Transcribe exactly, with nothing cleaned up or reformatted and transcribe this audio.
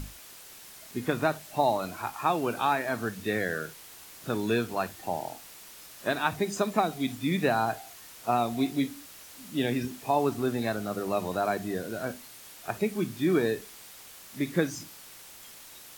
Because that's Paul, and how would I ever dare to live like Paul? And I think sometimes we do that. Uh, we, we, you know, he's, Paul was living at another level, that idea. I, I think we do it because